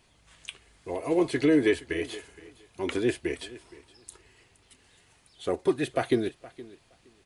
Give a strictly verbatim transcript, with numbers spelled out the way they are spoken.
Right, I want to glue this bit onto this bit. So I'll put this back in the